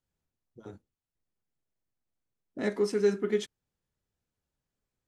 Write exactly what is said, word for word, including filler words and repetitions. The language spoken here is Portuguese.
É, com certeza, porque